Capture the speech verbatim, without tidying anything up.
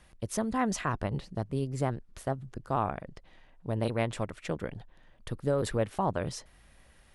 It sometimes happened that the exempts of the guard, when they ran short of children, took those who had fathers,